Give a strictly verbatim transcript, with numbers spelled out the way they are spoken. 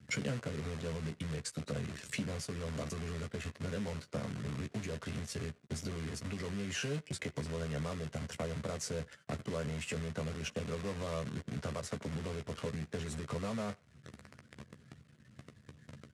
Szczenianka jednooddziałowy indeks tutaj finansują bardzo dużo w zakresie ten remont, tam udział Krynicy Zdrój jest dużo mniejszy, wszystkie pozwolenia mamy, tam trwają prace, aktualnie jest ściągnięta nawierzchnia drogowa, ta warstwa podbudowy podchodni też jest wykonana.